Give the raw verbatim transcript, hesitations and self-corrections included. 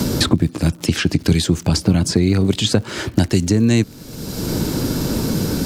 Biskupy, tí všetci, ktorí sú v pastorácii, hovoríte, že sa na tej dennej